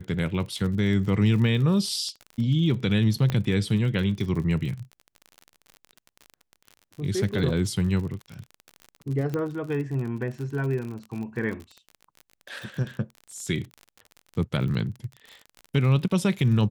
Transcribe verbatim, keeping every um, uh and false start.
tener la opción de dormir menos y obtener la misma cantidad de sueño que alguien que durmió bien. Pues esa sí, calidad de sueño brutal. Ya sabes lo que dicen, en veces la vida no es como queremos. Sí, totalmente. Pero ¿no te pasa que no